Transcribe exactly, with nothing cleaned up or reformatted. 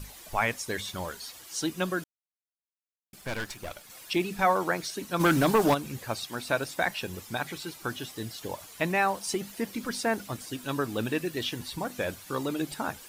quiets their snores. Sleep Number better together. J D Power ranks Sleep Number number one in customer satisfaction with mattresses purchased in-store. And now, save fifty percent on Sleep Number limited edition smart bed for a limited time.